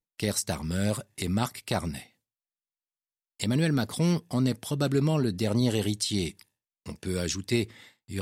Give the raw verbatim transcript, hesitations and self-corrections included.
Keir Starmer et Mark Carney. Emmanuel Macron en est probablement le dernier héritier. On peut ajouter